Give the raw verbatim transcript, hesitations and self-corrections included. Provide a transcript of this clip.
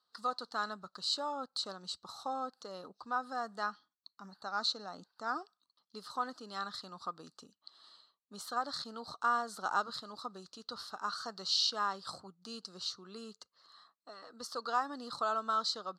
בעקבות אותן הבקשות של המשפחות הוקמה ועדה. המטרה שלה הייתה לבחון את עניין החינוך הביתי. משרד החינוך אז ראה בחינוך הביתי תופעה חדשה, ייחודית ושולית. בסוגריים אני יכולה לומר שרבים